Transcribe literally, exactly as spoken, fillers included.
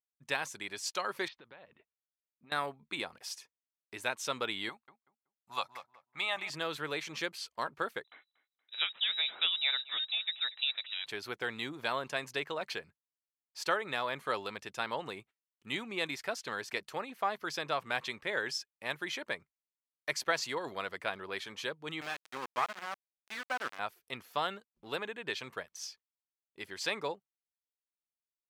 audacity to starfish the bed. Now, be honest. Is that somebody you? Look, me and these nose relationships aren't perfect. With their new Valentine's Day collection. Starting now and for a limited time only, new MeUndies customers get twenty-five percent off matching pairs and free shipping. Express your one-of-a-kind relationship when you match your bottom half to your better half in fun, limited edition prints. If you're single,